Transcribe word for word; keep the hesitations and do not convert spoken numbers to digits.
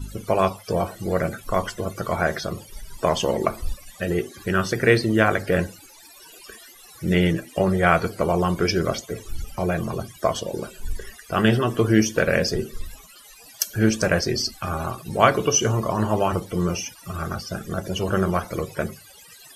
palattua vuoden kaksituhattakahdeksan tasolle. Eli finanssikriisin jälkeen niin on jääty tavallaan pysyvästi alemmalle tasolle. Tämä on niin sanottu hystereesi, hysteresis ää, vaikutus, johon on havahduttu myös ää, näissä, näiden suhdannevaihteluiden